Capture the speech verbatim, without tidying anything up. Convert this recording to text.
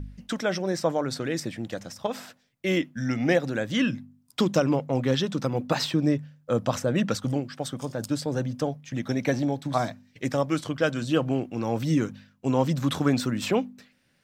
toute la journée sans voir le soleil, c'est une catastrophe. Et le maire de la ville, totalement engagé, totalement passionné euh, par sa ville, parce que bon, je pense que quand tu as deux cents habitants, tu les connais quasiment tous, ouais. et tu as un peu ce truc-là de se dire, bon, on a envie, euh, on a envie de vous trouver une solution.